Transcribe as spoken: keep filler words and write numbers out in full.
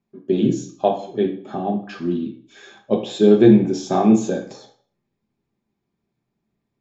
base of a palm tree, observing the sunset.